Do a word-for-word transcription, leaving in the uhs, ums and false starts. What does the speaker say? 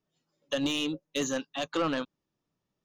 The name is an acronym.